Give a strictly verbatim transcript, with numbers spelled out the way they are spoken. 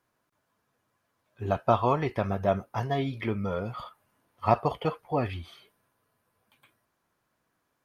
La parole est à Madame Annaïg Le Meur, rapporteure pour avis.